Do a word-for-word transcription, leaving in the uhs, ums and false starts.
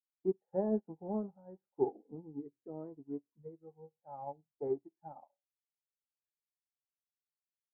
It has one high school in which joined with neighborhood town Davidtown.